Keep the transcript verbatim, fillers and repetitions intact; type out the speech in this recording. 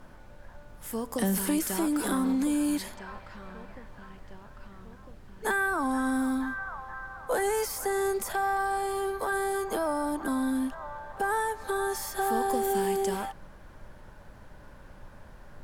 Everything I need. Now I'm wasting time when you're not by my side.